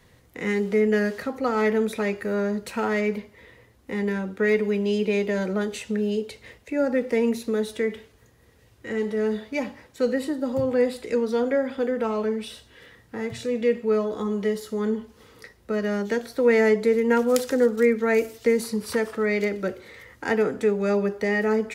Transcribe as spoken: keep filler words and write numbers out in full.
And then a couple of items like uh, Tide and uh, bread we needed, uh, lunch meat, a few other things, mustard. And uh, yeah, so this is the whole list. It was under a hundred dollars. I actually did well on this one. But uh, that's the way I did it. And I was going to rewrite this and separate it, but I don't do well with that. I